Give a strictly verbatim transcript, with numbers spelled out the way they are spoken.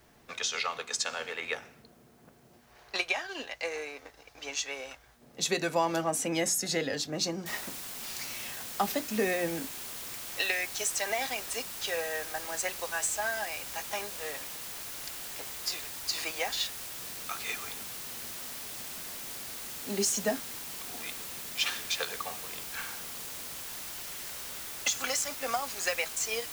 que ce genre de questionnaire est légal. Légal? Euh, bien, je vais... Je vais devoir me renseigner à ce sujet-là, j'imagine. En fait, le... Le questionnaire indique que Mademoiselle Bourassa est atteinte de... du, du V I H. OK, oui. Le sida? Oui, j'avais compris. Je voulais simplement vous avertir